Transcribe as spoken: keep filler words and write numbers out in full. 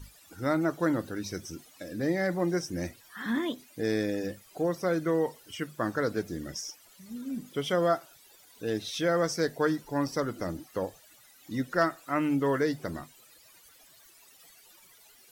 不安な恋のトリセツ、恋愛本ですね。はい。えー、高裁堂出版から出ています。うん、著者は、えー、幸せ恋コンサルタント、ゆか&レイタマ。